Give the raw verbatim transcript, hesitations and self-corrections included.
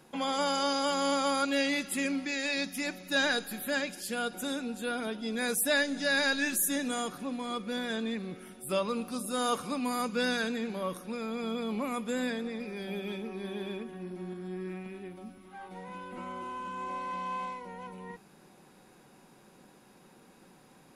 Aman eğitim bitip de tüfek çatınca yine sen gelirsin aklıma benim. Zalim kız aklıma benim, aklıma benim.